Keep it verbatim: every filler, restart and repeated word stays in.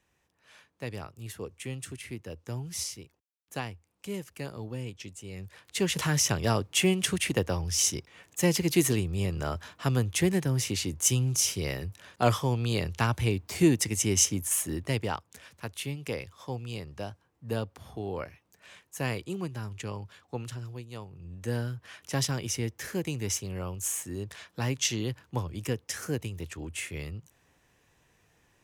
代表你所捐出去的东西。在 give 跟 away 之间，就是他想要捐出去的东西。在这个句子里面呢，他们捐的东西是金钱，而后面搭配 to 这个介系词，代表他捐给后面的 the poor。在英文当中，我们常常会用 the 加上一些特定的形容词来指某一个特定的族群。